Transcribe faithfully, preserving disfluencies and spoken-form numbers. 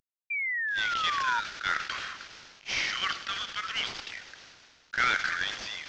Никита Карпов. Чёртовы подростки. Как найти их?